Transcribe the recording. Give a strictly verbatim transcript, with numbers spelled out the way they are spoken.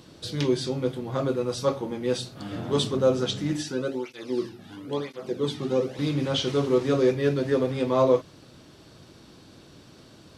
Smiluj se umetu Muhameda na svakome mjestu. Gospodar, zaštiti sve nedužne ljudi. Molimo te, Gospodar, primi naše dobro djelo, jer nijedno djelo nije malo.